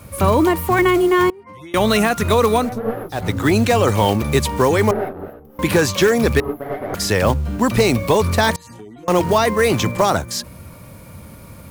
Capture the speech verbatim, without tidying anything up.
Foam at four ninety-nine? You only had to go to one. At the Green Geller home, it's Broe Mar- because during the big sale, we're paying both taxes on a wide range of products.